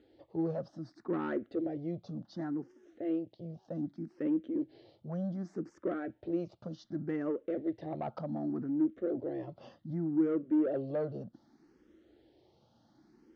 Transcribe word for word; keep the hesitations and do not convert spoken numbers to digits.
who have subscribed to my YouTube channel. Thank you, thank you, thank you. When you subscribe, please push the bell. Every time I come on with a new program, you will be alerted.